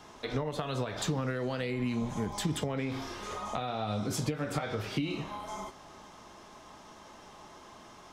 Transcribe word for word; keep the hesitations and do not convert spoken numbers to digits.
Like normal sauna is like two hundred, one eighty, two twenty. Um, it's a different type of heat.